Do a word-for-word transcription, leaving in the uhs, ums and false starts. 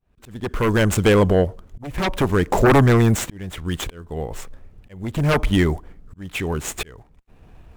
certificate programs available, we've helped over a quarter million students reach their goals, and we can help you reach yours too.